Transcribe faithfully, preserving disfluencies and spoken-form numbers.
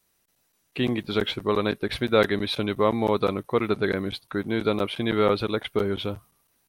Kingituseks võib olla näiteks midagi, mis on juba ammu oodanud kordategemist, kuid nüüd annab sünnipäev selleks põhjuse.